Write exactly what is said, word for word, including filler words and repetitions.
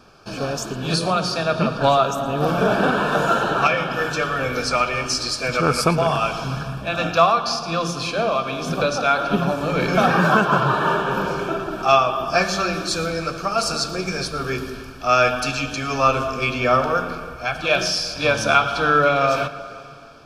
You just want to stand up and applaud. I encourage everyone in this audience to stand sure, up and somebody. applaud. And the dog steals the show. I mean, he's the best actor in the whole movie. uh, actually, so in the process of making this movie, uh, did you do a lot of A D R work after? Yes, yes. After. Uh,